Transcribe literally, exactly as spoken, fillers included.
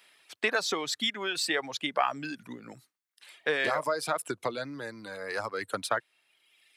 det, der så skidt ud, ser måske bare middelt ud nu. Jeg har faktisk haft et par landmænd, jeg har været i kontakt